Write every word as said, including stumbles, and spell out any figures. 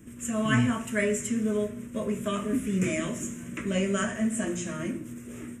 So I helped raise two little, what we thought were females, Layla and Sunshine.